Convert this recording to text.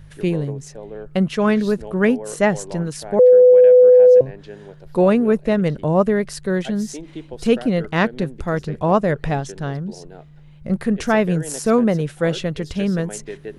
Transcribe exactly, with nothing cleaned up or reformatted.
feelings, and joined with great zest in the sport, going with them in all their excursions, taking an active part in all their pastimes, and contriving so many fresh entertainments